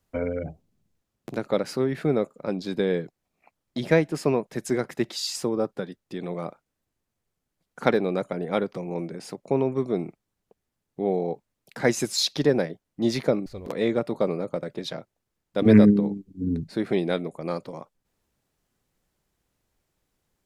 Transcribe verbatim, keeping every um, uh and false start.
えー、だからそういう風な感じで、意外とその哲学的思想だったりっていうのが彼の中にあると思うんで、そこの部分を解説しきれない、にじかんその映画とかの中だけじゃダうメだと、ん。そういう風になるのかなとは